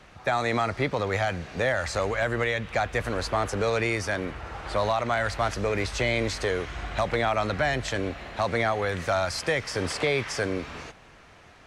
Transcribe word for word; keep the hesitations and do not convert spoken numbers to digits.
Down the amount of people that we had there, so everybody had got different responsibilities, and so a lot of my responsibilities changed to helping out on the bench and helping out with uh, sticks and skates and